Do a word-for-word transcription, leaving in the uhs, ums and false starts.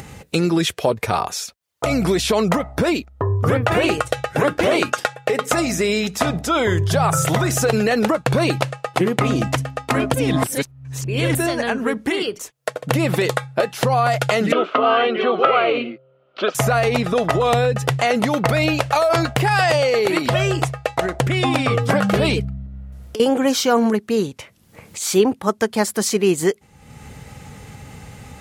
English podcast. English on repeat. Repeat. Repeat. It's easy to do. Just listen and repeat. Repeat. Repeat. Listen and repeat. Give it a try and you'll find your way. Just say the words and you'll be okay. Repeat. Repeat. Repeat. English on repeat. 新ポッドキャストシリーズ